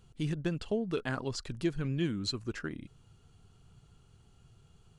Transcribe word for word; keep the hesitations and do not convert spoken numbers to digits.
He had been told that Atlas could give him news of the tree.